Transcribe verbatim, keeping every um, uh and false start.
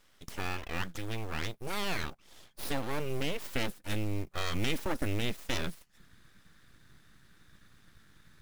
are doing right now. So on May fifth and uh, May fourth and May fifth,